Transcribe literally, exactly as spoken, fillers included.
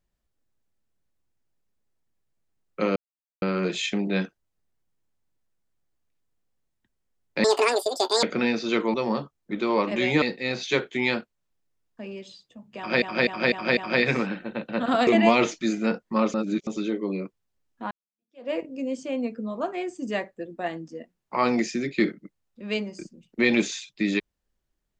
Ee, şimdi en yakın hangisiydi ki? En yakın en sıcak oldu mu? Video var. Evet. Dünya en, en sıcak dünya. Hayır. Çok yanlış. Hayır, hayır, hayır, hayır, hayır mı? Hayır. Mars bizde. Mars'tan sıcak oluyor. Bir kere Güneş'e en yakın olan en sıcaktır bence. Hangisiydi ki? Venüs'müş. Venüs diyecek.